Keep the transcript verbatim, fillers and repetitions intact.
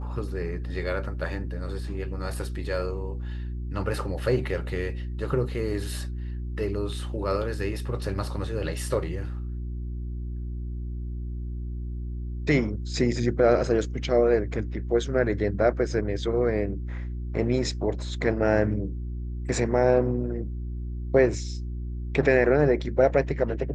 lejos de, de llegar a tanta gente. No sé si alguna vez te has pillado nombres como Faker, que yo creo que es de los jugadores de esports el más conocido de la historia. Sí, sí, sí, sí, pues, hasta yo he escuchado de él, que el tipo es una leyenda, pues en eso, en, en esports, que el man, que ese man, pues, que tenerlo en el equipo era prácticamente